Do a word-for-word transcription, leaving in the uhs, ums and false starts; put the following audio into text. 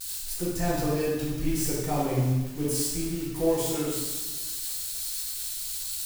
The Tantalid to peace are coming with speedy coursers.